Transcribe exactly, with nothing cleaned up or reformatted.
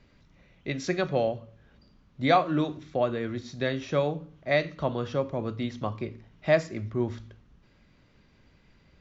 In Singapore, the outlook for the residential and commercial properties market has improved.